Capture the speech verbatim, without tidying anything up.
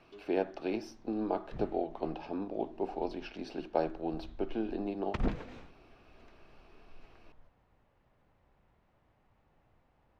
Quert Dresden, Magdeburg und Hamburg, bevor sie schließlich bei Brunsbüttel in die Nord